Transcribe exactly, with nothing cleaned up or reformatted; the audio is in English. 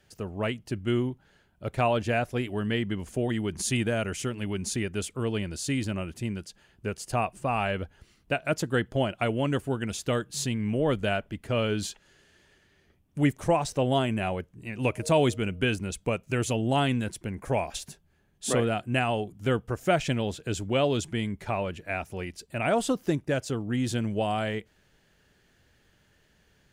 It's the right to boo a college athlete, where maybe before you wouldn't see that, or certainly wouldn't see it this early in the season on a team that's that's top five. That, that's a great point. I wonder if we're going to start seeing more of that, because we've crossed the line now. It, look, it's always been a business, but there's a line that's been crossed. So right. that now they're professionals as well as being college athletes. And I also think that's a reason why